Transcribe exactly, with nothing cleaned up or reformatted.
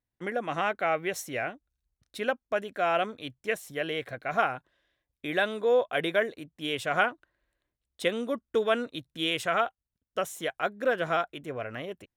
तमिळ्महाकाव्यस्य चिलप्पदिकारम् इत्यस्य लेखकः इळङ्गो अडिगळ् इत्येषः चेङ्गुट्टुवन् इत्येषः तस्य अग्रजः इति वर्णयति